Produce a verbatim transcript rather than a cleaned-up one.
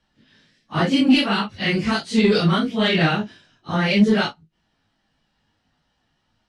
I didn't give up, and cut to a month later, I ended up